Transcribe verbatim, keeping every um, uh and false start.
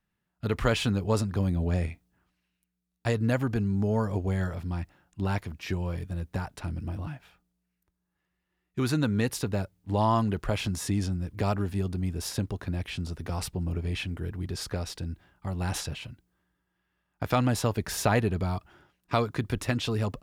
a depression that wasn't going away. I had never been more aware of my lack of joy than at that time in my life. It was in the midst of that long depression season that God revealed to me the simple connections of the gospel motivation grid we discussed in our last session. I found myself excited about how it could potentially help